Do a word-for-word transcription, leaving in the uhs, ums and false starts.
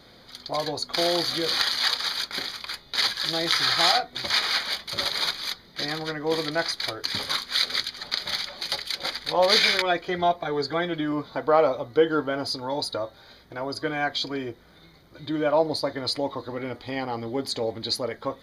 while those coals get nice and hot. And we're going to go to the next part. Well, originally when I came up, I was going to do, I brought a, a bigger venison roast up, and I was going to actually do that almost like in a slow cooker, but in a pan on the wood stove and just let it cook